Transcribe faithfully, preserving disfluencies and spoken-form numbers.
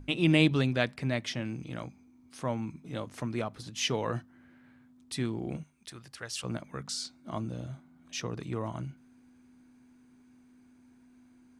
enabling that connection, you know, from you know from the opposite shore to to the terrestrial networks on the shore that you're on.